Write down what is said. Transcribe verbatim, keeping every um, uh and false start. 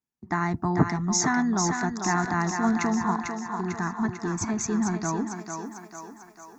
大埔錦山路佛教大光中學要搭乜嘢車先去到？